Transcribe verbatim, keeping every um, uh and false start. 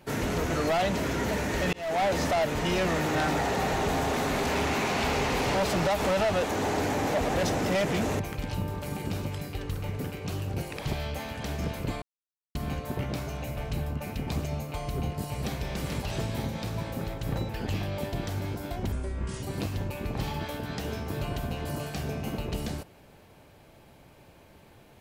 A little bit of rain. Anyway, it started here and um, awesome duck weather, but not the best for camping.